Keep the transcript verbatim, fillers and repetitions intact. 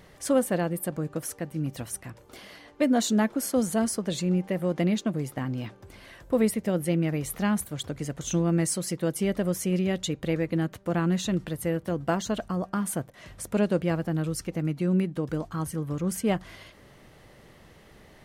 Со вас е Радица Бојковска-Димитровска. Веднаш накусо за содржините во денешново издание. Повестите од земјава и странство, што ги започнуваме со ситуацијата во Сирија, чеј пребегнат поранешен председател Башар ал-Асад, според објавата на руските медиуми, добил азил во Русија,